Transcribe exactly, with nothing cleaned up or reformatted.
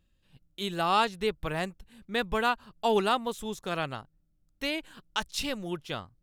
इलाज दे परैंत्त में बड़ा हौला मसूस करा नां ते अच्छे मूड च आं।